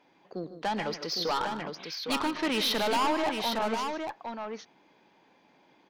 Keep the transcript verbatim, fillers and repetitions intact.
Cuda, nello stesso anno, gli conferisce la laurea honoris